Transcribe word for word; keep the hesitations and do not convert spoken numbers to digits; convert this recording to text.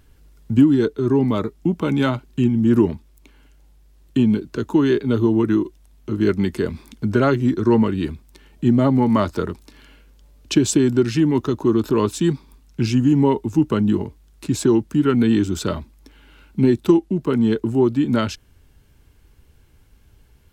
Bil je romar upanja in miru. In tako je nagovoril vernike. Dragi romarji, imamo mater. Če se je držimo kakor otroci, živimo v upanju, ki se opira na Jezusa. Naj to upanje vodi naš